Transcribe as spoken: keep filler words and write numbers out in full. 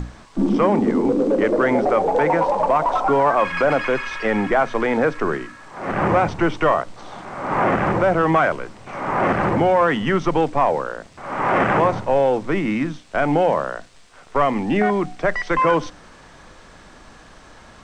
So new, it brings the biggest box score of benefits in gasoline history. Faster starts, better mileage, more usable power, plus all these and more from new Texaco.